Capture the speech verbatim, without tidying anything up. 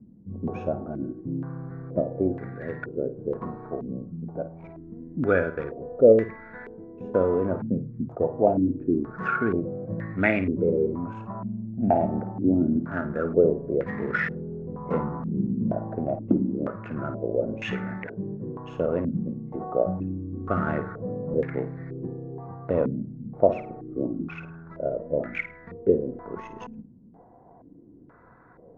Shaman tell people where they will go. So in effect, you've got one, two, three main bearings and one, and there will be a bush in the uh, connecting rod to number one cylinder. So in effect, you've got five little bearing phosphor bronze, uh, bronze bearing bushes.